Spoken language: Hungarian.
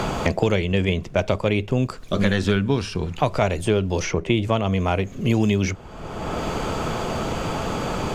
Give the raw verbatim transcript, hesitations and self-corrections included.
Korai növényt betakarítunk. Akár egy zöld borsót? Akár egy zöld borsót, így van, ami már június